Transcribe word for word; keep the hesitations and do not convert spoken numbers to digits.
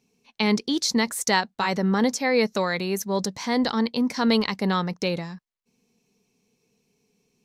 and each next step by the monetary authorities will depend on incoming economic data.